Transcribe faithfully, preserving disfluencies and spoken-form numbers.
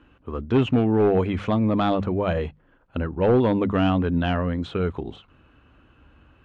With a dismal roar he flung the mallet away, and it rolled on the ground in narrowing circles.